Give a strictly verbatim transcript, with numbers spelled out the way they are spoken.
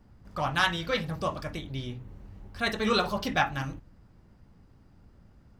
ก่อนหน้านี้ก็ยังทำตัวปกติดีใครจะไปรู้แล้วว่าเขาคิดแบบนั้น